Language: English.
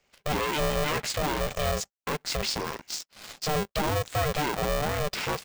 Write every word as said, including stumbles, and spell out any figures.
And the next one is exercise. So don't forget, when we're in tough